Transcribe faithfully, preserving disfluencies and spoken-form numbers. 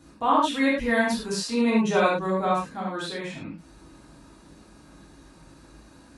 Bob's reappearance with a steaming jug broke off the conversation.